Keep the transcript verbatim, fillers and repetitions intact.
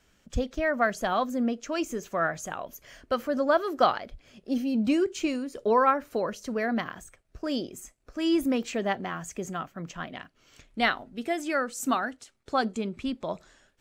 take care of ourselves and make choices for ourselves. But for the love of God, if you do choose or are forced to wear a mask, please, please make sure that mask is not from China. Now, because you're smart, plugged-in people,